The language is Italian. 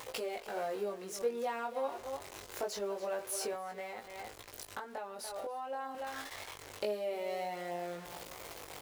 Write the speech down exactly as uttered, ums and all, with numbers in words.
che uh, io mi svegliavo, facevo colazione, andavo a scuola e